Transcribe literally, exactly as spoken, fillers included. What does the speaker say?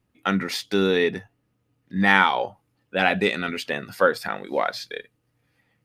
understood now that I didn't understand the first time we watched it.